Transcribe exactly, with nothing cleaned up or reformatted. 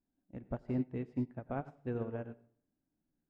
El paciente es incapaz de doblar